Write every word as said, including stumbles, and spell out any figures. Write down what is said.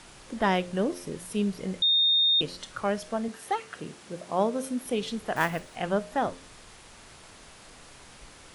The diagnosis seems in to correspond exactly with all the sensations that I have ever felt.